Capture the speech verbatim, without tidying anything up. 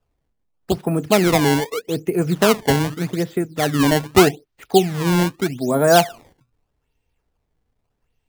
Pô, ficou muito maneiro mesmo. Eu, eu, eu vi tanto tempo, não, não queria ser dado, mas, pô, ficou muito boa. A galera